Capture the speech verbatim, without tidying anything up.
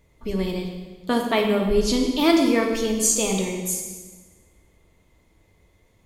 populated, both by Norwegian and European standards.